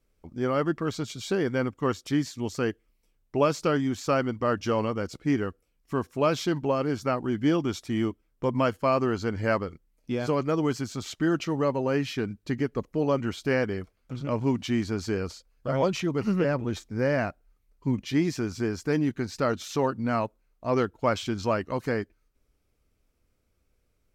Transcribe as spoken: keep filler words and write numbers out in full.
You know, every person should say. And then, of course, Jesus will say, blessed are you, Simon Bar-Jonah, that's Peter, for flesh and blood has not revealed this to you, but my Father is in heaven. Yeah. So in other words, it's a spiritual revelation to get the full understanding mm-hmm. of who Jesus is. Right. Once you've established that, who Jesus is, then you can start sorting out other questions like, okay,